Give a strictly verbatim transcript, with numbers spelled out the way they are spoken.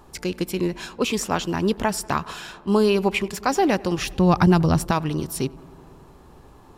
Екатерина очень сложна, непроста. Мы, в общем-то, сказали о том, что она была ставленницей